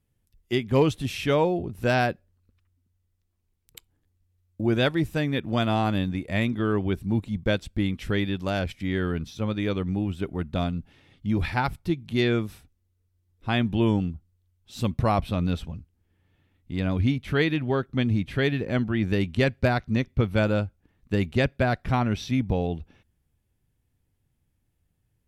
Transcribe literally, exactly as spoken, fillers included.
it goes to show that with everything that went on and the anger with Mookie Betts being traded last year and some of the other moves that were done, you have to give Chaim Bloom some props on this one. You know, he traded Workman, he traded Embry, they get back Nick Pivetta, they get back Connor Siebold.